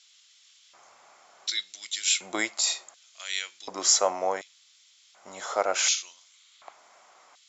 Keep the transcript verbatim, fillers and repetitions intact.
Ты будешь быть, а я буду самой нехорошо.